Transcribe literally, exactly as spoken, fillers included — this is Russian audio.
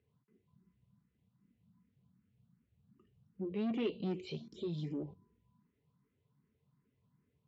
Бери эти киви.